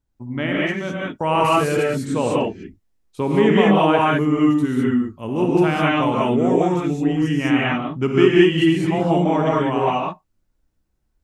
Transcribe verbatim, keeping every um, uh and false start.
management, process, consulting. So me and my wife moved to a little town called New Orleans, Louisiana, the Big Easy, home of Mardi Gras.